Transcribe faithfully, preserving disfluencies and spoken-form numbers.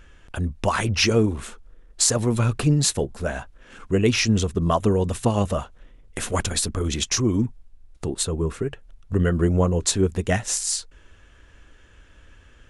And by Jove, several of her kinsfolk there, relations of the mother or the father, if what I suppose is true, thought Sir Wilfrid, remembering one or two of the guests.